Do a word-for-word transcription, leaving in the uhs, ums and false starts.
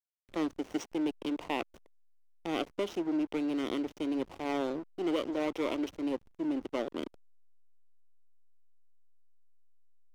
of the systemic impact, uh, especially when we bring in our understanding of how, you know, that larger understanding of human development.